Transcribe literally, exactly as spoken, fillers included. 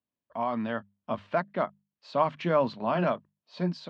on their Effecca soft gels lineup since